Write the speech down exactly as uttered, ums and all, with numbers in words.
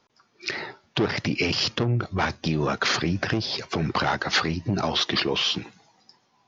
Durch die Ächtung war Georg Friedrich vom Prager Frieden ausgeschlossen.